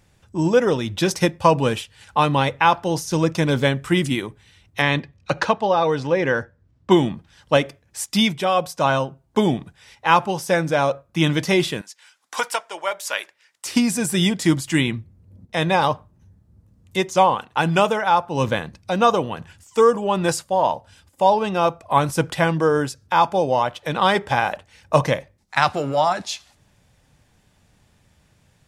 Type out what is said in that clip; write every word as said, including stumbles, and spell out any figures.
Literally just hit publish on my Apple Silicon event preview. And a couple hours later, boom, like Steve Jobs style, boom, Apple sends out the invitations, puts up the website, teases the YouTube stream, and now it's on. Another Apple event, another one, third one this fall, following up on September's Apple Watch and iPad. Okay. Apple Watch?